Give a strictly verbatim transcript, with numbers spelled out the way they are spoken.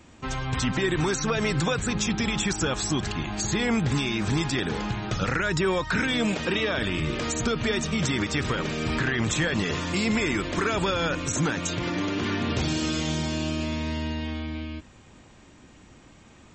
Теперь мы с вами двадцать четыре часа в сутки, семь дней в неделю. Радио Крым Реалии, сто пять и девять эф эм. Крымчане имеют право знать.